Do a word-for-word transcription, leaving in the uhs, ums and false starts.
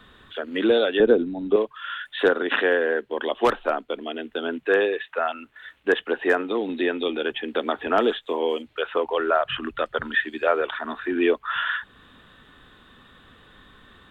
O sea, en Miller ayer el mundo se rige por la fuerza. Permanentemente están despreciando, hundiendo el derecho internacional. Esto empezó con la absoluta permisividad del genocidio